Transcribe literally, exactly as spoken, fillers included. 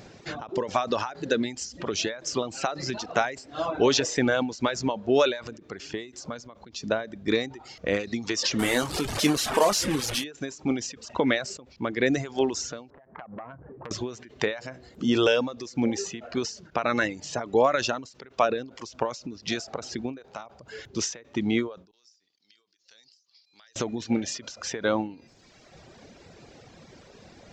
Aprovado rapidamente os projetos, lançados editais, hoje assinamos mais uma boa leva de prefeitos, mais uma quantidade grande é, de investimento, que nos próximos dias, nesses municípios, começam uma grande revolução que é acabar com as ruas de terra e lama dos municípios paranaenses. Agora já nos preparando para os próximos dias, para a segunda etapa, dos sete mil a doze mil habitantes, mais alguns municípios que serão